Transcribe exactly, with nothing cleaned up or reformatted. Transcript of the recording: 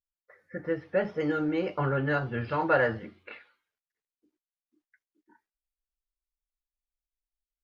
Cette espèce est nommée en l'honneur de Jean Balazuc.